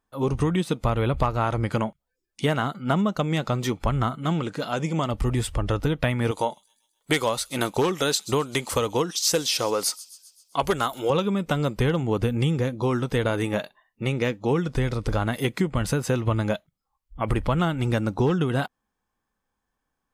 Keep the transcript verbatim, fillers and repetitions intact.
ஒரு ப்ரொடியூசர் பார்வையில் பார்க்க ஆரம்பிக்கணும். ஏன்னா நம்ம கம்மியாக கன்சியூம் பண்ணால் நம்மளுக்கு அதிகமான ப்ரொடியூஸ் பண்ணுறதுக்கு டைம் இருக்கும். Because in a gold rush don't tick for a gold செல் ஷவல்ஸ். அப்படின்னா உலகமே தங்கம் தேடும் போது நீங்கள் கோல்டு தேடாதீங்க, நீங்கள் கோல்டு தேடுறதுக்கான எக்யூப்மெண்ட்ஸை செல் பண்ணுங்க. அப்படி பண்ணால் நீங்கள் அந்த கோல்டு விட